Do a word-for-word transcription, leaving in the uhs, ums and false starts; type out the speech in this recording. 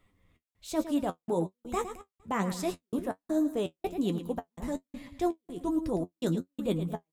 Sau khi đọc bộ quy tắc, bạn sẽ hiểu rõ hơn về trách nhiệm của bản thân trong việc tuân thủ những quy định và